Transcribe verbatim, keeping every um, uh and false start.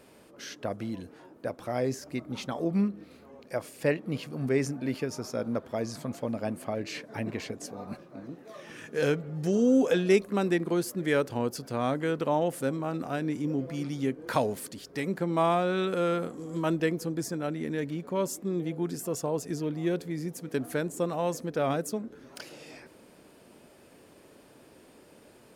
stabil. Der Preis geht nicht nach oben, er fällt nicht um Wesentliches, es sei denn, der Preis ist von vornherein falsch eingeschätzt worden. Äh, wo legt man den größten Wert heutzutage drauf, wenn man eine Immobilie kauft? Ich denke mal, äh, man denkt so ein bisschen an die Energiekosten. Wie gut ist das Haus isoliert? Wie sieht es mit den Fenstern aus, mit der Heizung?